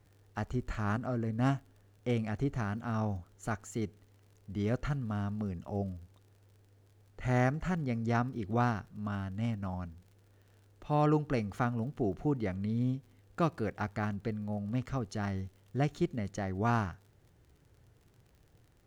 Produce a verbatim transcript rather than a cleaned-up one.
อธิษฐานเอาเลยนะเองอธิษฐานเอาศักดิ์สิทธิ์เดี๋ยวท่านมาหมื่นองค์แถมท่านยังย้ำอีกว่ามาแน่นอนพอลุงเปล่งฟังหลวงปู่พูดอย่างนี้ก็เกิดอาการเป็นงงไม่เข้าใจและคิดในใจว่า